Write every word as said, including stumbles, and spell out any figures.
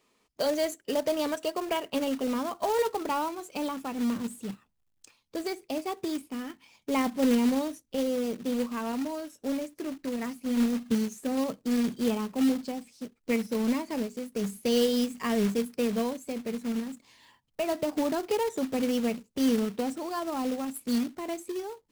Entonces lo teníamos que comprar en el colmado o lo comprábamos en la farmacia. Entonces esa tiza la poníamos, eh, dibujábamos una estructura así en el piso y, y era con muchas personas, a veces de seis, a veces de doce personas. Pero te juro que era súper divertido. ¿Tú has jugado algo así parecido?